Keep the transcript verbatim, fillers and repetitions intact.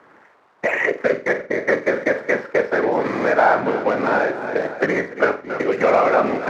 que, que, que, que, que, que según era muy buena este actriz, pero digo, yo la verdad nunca